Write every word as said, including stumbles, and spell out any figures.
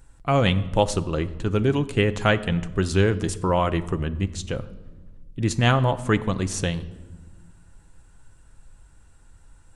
Owing, possibly, to the little care taken to preserve this variety from admixture, it is now not frequently seen.